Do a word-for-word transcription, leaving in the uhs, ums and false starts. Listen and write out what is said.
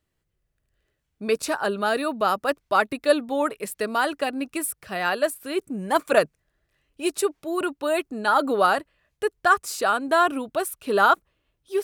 مےٚ چھےٚ الماریو باپت پارٹیکل بورڈ استعمال کرنہٕ کس خیالس سۭتۍ نفرت۔ یہ چھ پوٗرٕ پٲٹھۍ ناگوار تہٕ تتھ شاندار روپس خلاف یُس